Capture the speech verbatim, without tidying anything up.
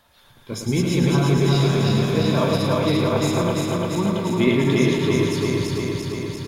Das Mädchen hatte sich eine Felle aus Papier gebastelt und wedelte sich los.